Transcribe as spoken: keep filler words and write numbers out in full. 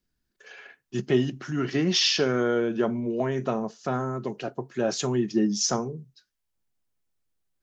Des pays plus riches, euh, il y a moins d'enfants, donc la population est vieillissante.